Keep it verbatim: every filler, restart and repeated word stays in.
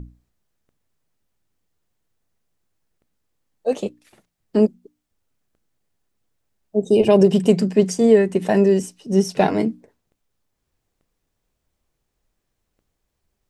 Ok. Donc, ok, genre depuis que t'es tout petit, euh, t'es fan de, de Superman.